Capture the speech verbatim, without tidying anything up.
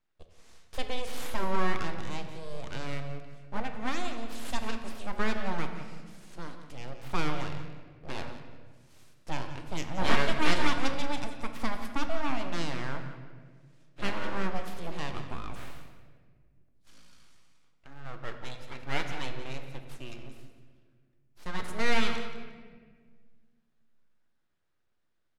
to be sore and achy, and when it rains, shit happens to your body, you're like, fuck, dude, fire. No. Dude, I can't. The underground that I'm doing is, so it's February now. How many more weeks do you have of this? Oh, but wait, I graduate May fifteenth. So it's not...